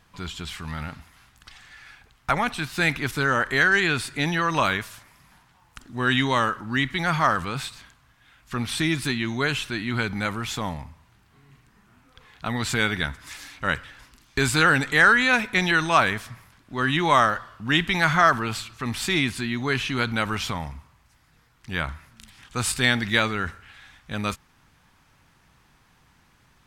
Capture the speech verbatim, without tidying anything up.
this just for a minute. I want you to think if there are areas in your life where you are reaping a harvest from seeds that you wish that you had never sown. I'm going to say that again. All right. Is there an area in your life where you are reaping a harvest from seeds that you wish you had never sown? Yeah. Let's stand together and let's